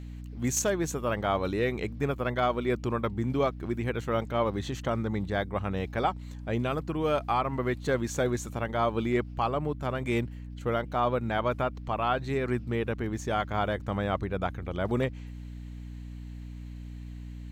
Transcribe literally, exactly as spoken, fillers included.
විස්සයි විස්ස තරංගාවලියෙන් එක් දින තරංගාවලිය තුනට බිඳුවක් විදිහට ශ්‍රී ලංකාව විශිෂ්ටාන්දමින් ජයග්‍රහණය කළා. ඉන් අනතුරුව ආරම්භ වෙච්ච විස්සයි විස්ස තරංගාවලියේ පළමු තරඟයෙන් ශ්‍රී ලංකාව නැවතත් පරාජය රිද්මයට පිවිසි ආකාරයක් තමයි අපිට දක්නට ලැබුණේ.